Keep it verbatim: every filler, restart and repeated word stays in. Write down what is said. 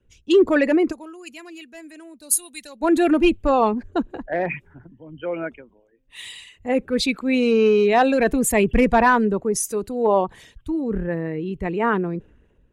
In collegamento con lui, diamogli il benvenuto subito. Buongiorno Pippo. Eh, buongiorno anche a voi. Eccoci qui. Allora, tu stai preparando questo tuo tour italiano in